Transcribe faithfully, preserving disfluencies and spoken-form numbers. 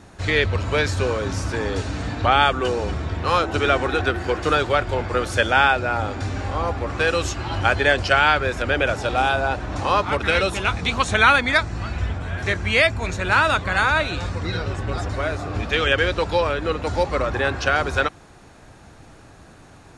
Que por supuesto este, Pablo, ¿no? Tuve la fortuna de jugar con Celada, ¿no? Porteros, Adrián Chávez, también me la Celada, ¿no? Ah, porteros. Caray, dijo Celada, mira, de pie con Celada, caray. Por supuesto, y te digo, ya a mí me tocó, a mí no lo tocó, pero Adrián Chávez, ¿no?